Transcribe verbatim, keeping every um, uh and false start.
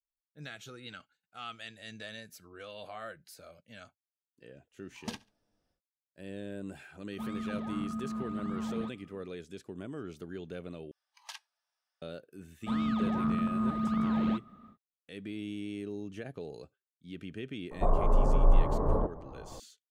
And naturally, you know, um, and, and then it's real hard. So, you know. Yeah, true shit. And let me finish out these Discord members. So thank you to our latest Discord members, the Real Devin O, uh, The Deadly Dan, T T P, Abil Jackal, Yippee Pippy, and K T Z D X Cordless.